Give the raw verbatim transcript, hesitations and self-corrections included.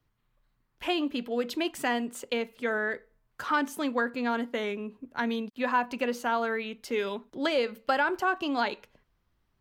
paying people, which makes sense if you're constantly working on a thing. I mean, you have to get a salary to live, but I'm talking like